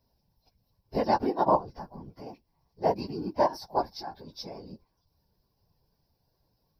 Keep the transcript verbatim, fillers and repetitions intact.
Per la prima volta con te la divinità ha squarciato i cieli.